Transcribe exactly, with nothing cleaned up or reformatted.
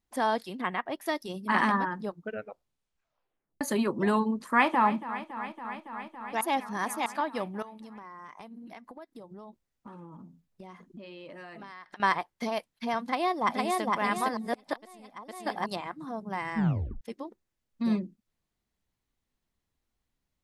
Sơ chuyển thành app X á chị, nhưng À mà em ít à, dùng cái đó lắm. có sử dụng luôn Thread không? Threads hả? Threads có dùng luôn nhưng mà em em cũng ít dùng luôn. Ờ, Dạ. thì ờ, Mà mà theo theo ông thấy á, là thấy á, là Instagram á là nó nó nó nhảm hơn là Facebook. ừ.